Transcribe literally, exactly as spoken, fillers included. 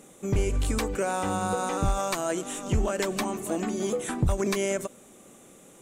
make you cry. You are the one for me, I will never